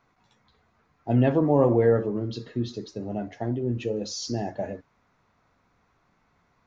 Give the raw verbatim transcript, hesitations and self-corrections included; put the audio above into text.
I'm never more aware of a room's acoustics than when I'm trying to enjoy a snack I have